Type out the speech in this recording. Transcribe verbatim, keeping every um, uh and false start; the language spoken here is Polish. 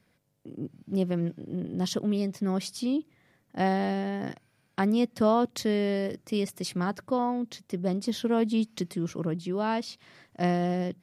nie wiem, nasze umiejętności, a nie to, czy ty jesteś matką, czy ty będziesz rodzić, czy ty już urodziłaś,